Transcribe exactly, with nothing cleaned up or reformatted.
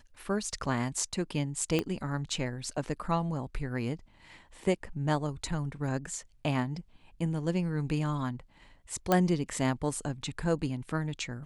first glance took in stately armchairs of the Cromwell period, thick, mellow-toned rugs, and, in the living room beyond, splendid examples of Jacobean furniture.